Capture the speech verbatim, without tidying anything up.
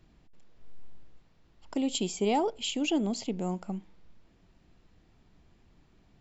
включи сериал ищу жену с ребенком